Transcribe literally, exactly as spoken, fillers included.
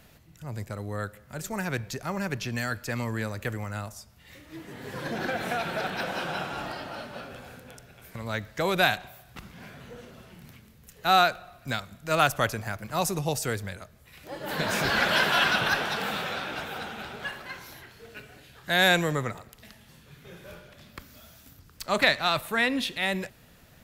I don't think that'll work. I just want to have a, I want to have a generic demo reel like everyone else. And I'm like, go with that. Uh, no, the last part didn't happen. Also, the whole story's made up. And we're moving on. Okay, uh, Fringe and